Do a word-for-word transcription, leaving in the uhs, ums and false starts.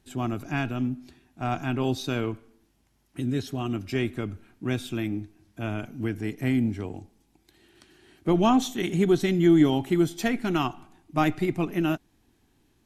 this one of Adam, uh, and also in this one of Jacob wrestling uh, with the angel. But whilst he was in New York, he was taken up by people in a